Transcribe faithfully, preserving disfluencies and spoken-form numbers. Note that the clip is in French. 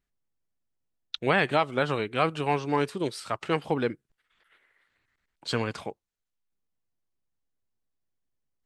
Ouais, grave, là j'aurai grave du rangement et tout, donc ce sera plus un problème. J'aimerais trop.